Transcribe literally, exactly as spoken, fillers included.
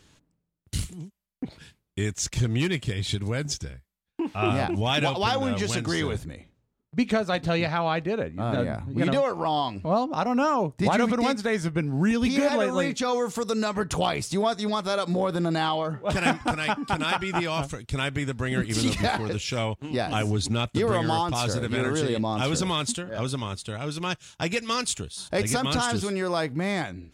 It's Communication Wednesday. Uh, yeah. Wide open, why would you uh, disagree Wednesday. with me? Because I tell you how I did it. You, uh, know, yeah. you, you know, do it wrong. Well, I don't know. Did Wide you, Open did, Wednesdays have been really good lately. You had to reach over for the number twice. You want you want that up more than an hour? Can I can I can I be the offer? Can I be the bringer? Even though yes. before the show, yes. I was not the you bringer of positive you were energy. Really a monster. I was a monster. Yeah. I was a monster. I was a I get monstrous. Like, I get sometimes monstrous. when you're like, man,